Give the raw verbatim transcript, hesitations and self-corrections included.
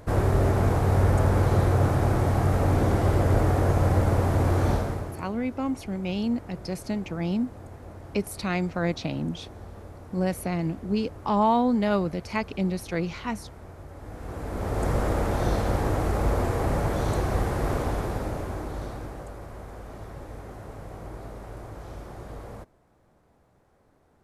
Salary bumps remain a distant dream. It's time for a change. Listen, we all know the tech industry has